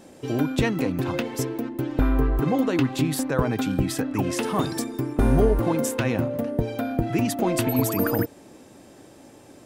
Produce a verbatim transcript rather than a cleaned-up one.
or gen game times. The more they reduced their energy use at these times, the more points they earned. These points were used in combat.